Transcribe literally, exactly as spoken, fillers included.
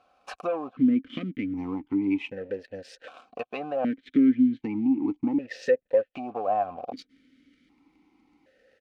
Those who make hunting their recreation or business, if in their excursions they meet with many sick or feeble animals.